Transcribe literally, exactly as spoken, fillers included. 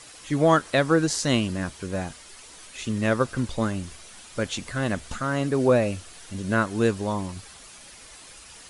She warn't ever the same after that. She never complained, but she kind of pined away and did not live long.